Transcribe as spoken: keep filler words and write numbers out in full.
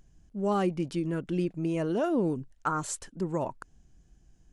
"Why did you not leave me alone?" asked the rock.